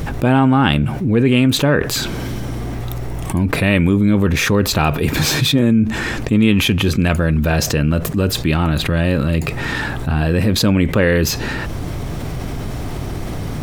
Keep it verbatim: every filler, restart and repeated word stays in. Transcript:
BetOnline, where the game starts. Okay, moving over to shortstop, a position the Indians should just never invest in. Let's let's be honest, right? Like, uh, they have so many players